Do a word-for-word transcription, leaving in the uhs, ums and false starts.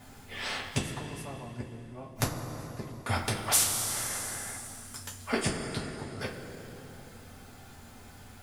ディスコードサーバーの用意はやっております。はい。